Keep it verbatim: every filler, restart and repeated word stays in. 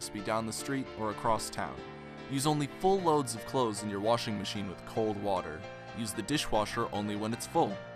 be down the street or across town. Use only full loads of clothes in your washing machine with cold water. Use the dishwasher only when it's full.